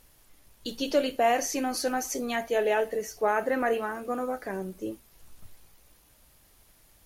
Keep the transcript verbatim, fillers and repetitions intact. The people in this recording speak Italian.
I titoli persi non sono assegnati alle altre squadre ma rimangono vacanti.